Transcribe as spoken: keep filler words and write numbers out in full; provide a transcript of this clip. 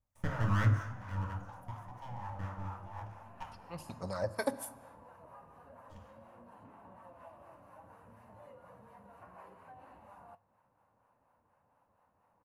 انا عارف.